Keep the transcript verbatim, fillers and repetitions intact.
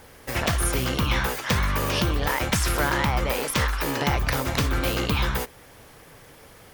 He likes Fridays, bad company.